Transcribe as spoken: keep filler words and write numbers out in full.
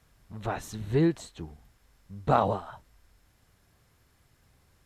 Was willst du, Bauer?